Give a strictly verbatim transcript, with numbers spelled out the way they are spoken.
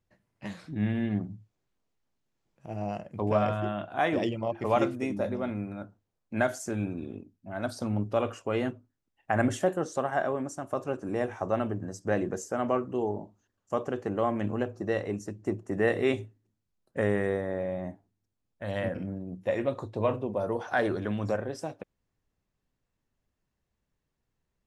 امم. آه انت هو في, في ايوه، اي موقف الحوار ليك في دي ال... تقريبا نفس ال... يعني نفس المنطلق شويه. انا مش فاكر الصراحه قوي مثلا فتره اللي هي الحضانه بالنسبه لي، بس انا برضو فتره اللي هو من اولى ابتدائي لست ابتدائي. آه... آه... م- تقريبا كنت برضو بروح ايوه لمدرسه